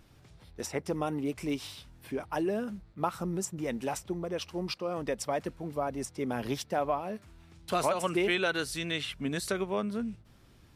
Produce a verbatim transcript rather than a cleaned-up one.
Das hätte man wirklich für alle machen müssen, die Entlastung bei der Stromsteuer. Und der zweite Punkt war das Thema Richterwahl. Du hast Trotzdem, auch einen Fehler, dass Sie nicht Minister geworden sind?